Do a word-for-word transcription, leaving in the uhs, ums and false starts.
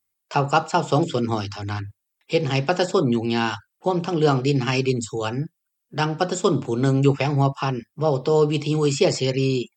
เท่ากับยี่สิบสองส่วนร้อยเท่านั้นเฮ็ดให้ประชาชนยุ่งยากพร้อมทั้งเรื่องดินไร่ดินสวนดังประชาชนผู้หนึ่งอยู่แขวงหัวพันเว้าต่อวิทยุเอเชียเสรี